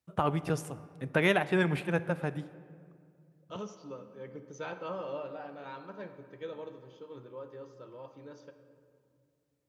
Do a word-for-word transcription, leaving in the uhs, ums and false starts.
انت عبيط يا اسطى، انت جاي لي عشان المشكله التافهه دي. اصلا يعني كنت ساعات اه اه لا انا عامه كنت كده برضه في الشغل دلوقتي يا اسطى، اللي هو في ناس